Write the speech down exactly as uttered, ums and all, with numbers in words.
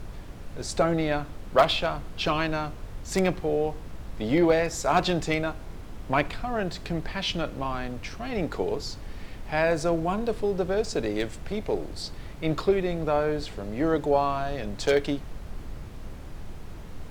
Estonia, Russia, China, Singapore, the U S, Argentina. My current Compassionate Mind training course has a wonderful diversity of peoples, including those from Uruguay and Turkey.